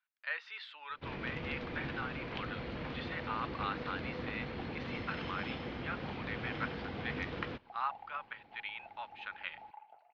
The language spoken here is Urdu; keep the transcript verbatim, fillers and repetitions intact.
ایسی صورتوں میں ایک میدانی ماڈل جسے آپ آسانی سے کسی الماری یا کونے میں رکھ سکتے ہیں آپ کا بہترین آپشن ہے۔